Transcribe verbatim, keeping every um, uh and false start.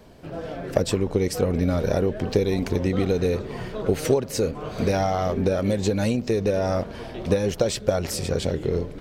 Face lucruri extraordinare, are o putere incredibilă, de o forță de a, de a merge înainte, de a, de a ajuta și pe alții, așa că